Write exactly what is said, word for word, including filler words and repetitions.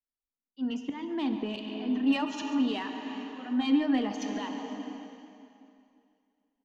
Inicialmente, el río fluía por medio de la ciudad.